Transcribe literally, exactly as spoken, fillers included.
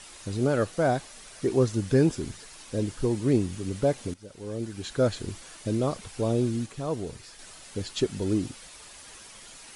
As a matter of fact, it was the Densons and the Pilgrims and the Beckmans that were under discussion, and not the Flying U cowboys, as Chip believed.